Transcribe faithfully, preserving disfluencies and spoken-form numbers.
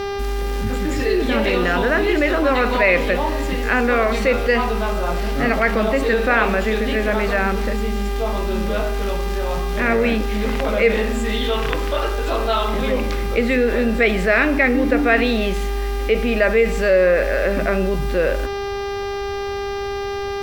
De la ville maison de retraite. Alors, c'était, elle racontait cette femme, c'était très amusante. Ah oui. Et, et un paysan qui a goûté à Paris, et puis il avait un goût.